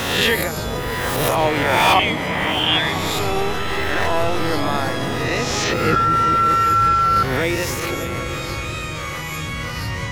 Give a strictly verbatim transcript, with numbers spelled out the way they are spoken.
Chicken. Oh, you're hungry. Oh, you're mine. This is the greatest